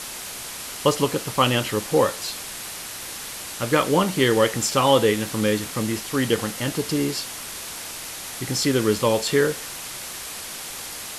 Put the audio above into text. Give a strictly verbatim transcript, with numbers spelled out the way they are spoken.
Let's look at the financial reports. I've got one here where I consolidate information from these three different entities. You can see the results here.